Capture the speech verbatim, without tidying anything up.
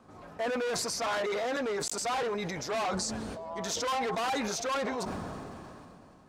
Enemy of society, enemy of society when you do drugs. You're destroying your body, you're destroying people's